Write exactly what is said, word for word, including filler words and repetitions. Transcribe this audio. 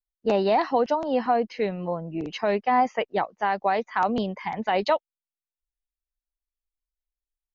爺爺好鍾意去屯門漁翠街食油炸鬼炒麵艇仔粥